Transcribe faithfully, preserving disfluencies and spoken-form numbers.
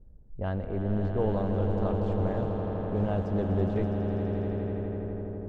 Yani elimizde olanları tartışmaya yöneltilebilecek